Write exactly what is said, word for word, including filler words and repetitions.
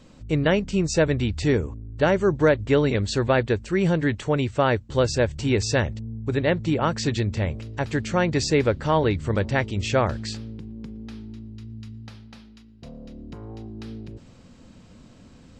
In nineteen seventy-two, diver Brett Gilliam survived a three hundred twenty-five plus F T ascent, with an empty oxygen tank, after trying to save a colleague from attacking sharks.